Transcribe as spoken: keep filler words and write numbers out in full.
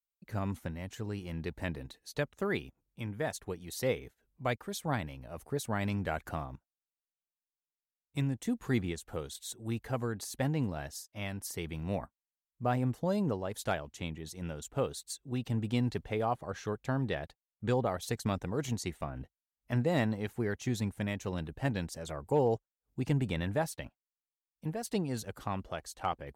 Become financially independent. Step three. Invest what you save. By Chris Reining of chris reining dot com. In the two previous posts, we covered spending less and saving more. By employing the lifestyle changes in those posts, we can begin to pay off our short-term debt, build our six-month emergency fund, and then, if we are choosing financial independence as our goal, we can begin investing. Investing is a complex topic